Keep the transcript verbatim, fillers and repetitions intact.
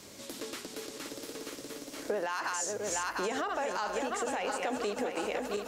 Relax, relax. यहाँ पर आपकी एक्सरसाइज कंप्लीट होती है।